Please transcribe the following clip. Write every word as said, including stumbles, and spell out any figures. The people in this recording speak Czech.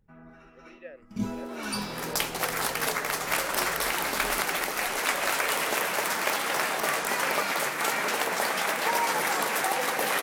Dobrý den.